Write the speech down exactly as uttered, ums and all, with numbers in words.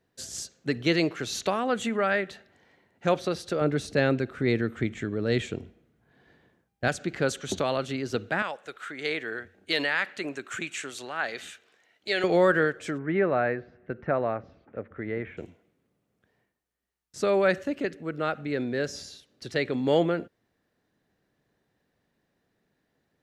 that getting Christology right helps us to understand the creator-creature relation. That's because Christology is about the creator enacting the creature's life in order to realize the telos of creation. So I think it would not be amiss to take a moment